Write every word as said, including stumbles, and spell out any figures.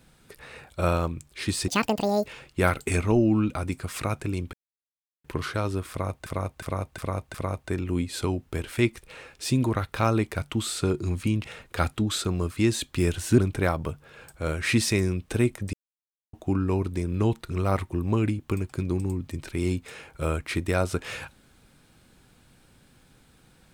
uh, și se ceartă între ei, iar eroul, adică fratele imperial, reproșează frate, frate, frate, frate, fratelui său perfect, singura cale ca tu să învingi, ca tu să mă vezi pierzând, întreabă, uh, și se întrec din locul lor de not în largul mării până când unul dintre ei uh, cedează.